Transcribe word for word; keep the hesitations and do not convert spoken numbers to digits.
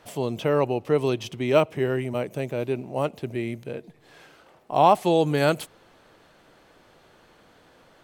awful and terrible privilege to be up here. You might think I didn't want to be, but awful meant